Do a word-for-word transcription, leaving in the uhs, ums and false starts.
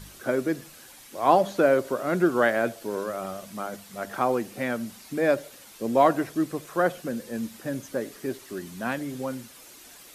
COVID. Also, for undergrad, for uh, my, my colleague Cam Smith, the largest group of freshmen in Penn State's history, ninety-one